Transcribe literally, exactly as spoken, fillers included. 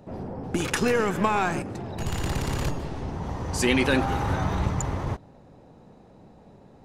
Be clear of mind. See anything?